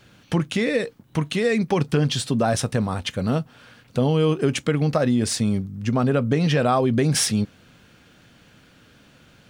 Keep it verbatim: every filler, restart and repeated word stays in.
Por que, por que é importante estudar essa temática, né? Então eu, eu te perguntaria, assim, de maneira bem geral e bem simples.